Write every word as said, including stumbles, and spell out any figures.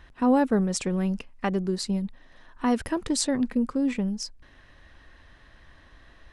However, Mister Link," added Lucien, "I have come to certain conclusions."